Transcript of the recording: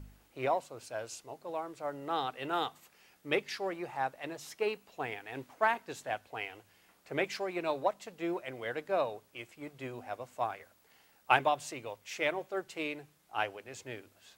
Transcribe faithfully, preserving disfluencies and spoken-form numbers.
He also says smoke alarms are not enough. Make sure you have an escape plan and practice that plan to make sure you know what to do and where to go if you do have a fire. I'm Bob Siegel, Channel thirteen Eyewitness News.